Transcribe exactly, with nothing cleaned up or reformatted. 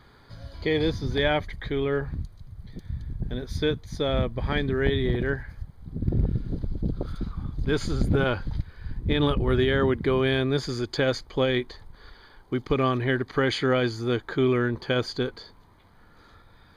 Okay, this is the after cooler, and it sits uh, behind the radiator. This is the inlet where the air would go in. This is a test plate we put on here to pressurize the cooler and test it.